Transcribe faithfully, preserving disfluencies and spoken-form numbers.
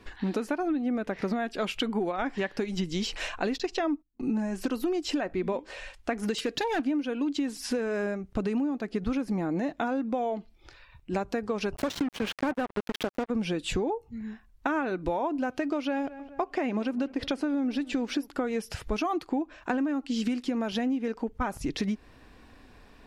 No to zaraz będziemy tak rozmawiać o szczegółach, jak to idzie dziś, ale jeszcze chciałam zrozumieć lepiej, bo tak z doświadczenia wiem, że ludzie z, podejmują takie duże zmiany albo dlatego, że coś im przeszkadza w dotychczasowym życiu, mhm. albo dlatego, że okej, okay, może w dotychczasowym życiu wszystko jest w porządku, ale mają jakieś wielkie marzenie, wielką pasję, czyli